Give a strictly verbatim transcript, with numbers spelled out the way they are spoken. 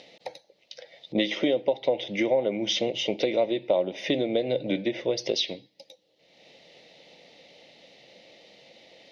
Les crues importantes durant la mousson sont aggravées par le phénomène de déforestation.